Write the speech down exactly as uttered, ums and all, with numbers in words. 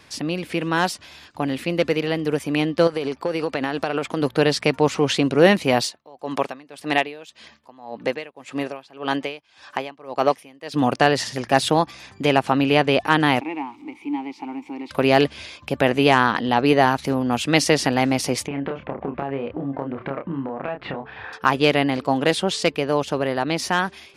mil firmas con el fin de pedir el endurecimiento del Código Penal para los conductores que por sus imprudencias o comportamientos temerarios como beber o consumir drogas al volante hayan provocado accidentes mortales. Es el caso de la familia de Ana Herrera, vecina de San Lorenzo del Escorial, que perdía la vida hace unos meses en la eme seiscientos por culpa de un conductor borracho. Ayer en el Congreso se quedó sobre la mesa